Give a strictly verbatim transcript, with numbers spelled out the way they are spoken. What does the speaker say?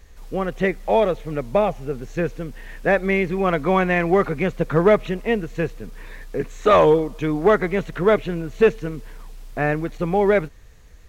want to take orders from the bosses of the system. That means we want to go in there and work against the corruption in the system. It's so to work against the corruption in the system, and with some more reps